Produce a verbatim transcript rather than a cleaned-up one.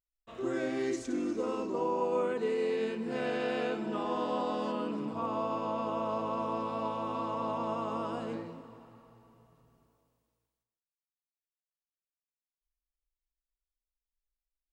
Praise to the Lord in heaven on high.